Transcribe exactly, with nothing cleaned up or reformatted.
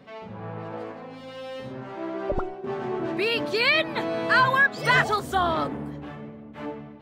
Begin our battle song!